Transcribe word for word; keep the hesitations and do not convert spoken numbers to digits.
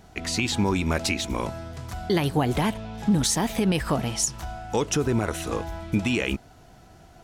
Sexismo y machismo. La igualdad nos hace mejores. ocho de marzo, Día